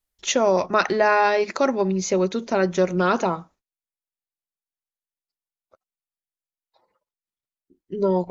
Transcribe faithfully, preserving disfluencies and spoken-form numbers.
Ciò, ma la- il corvo mi segue tutta la giornata? No,